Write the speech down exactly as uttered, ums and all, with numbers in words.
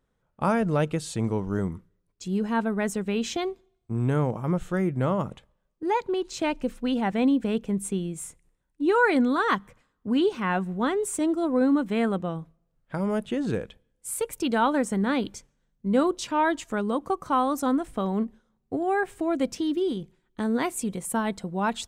I'd like a single room. Do you have a reservation? No, I'm afraid not. Let me check if we have any vacancies. You're in luck. We have one single room available. How much is it? sixty dollars a night. No charge for local calls on the phone or for the T V, unless you decide to watch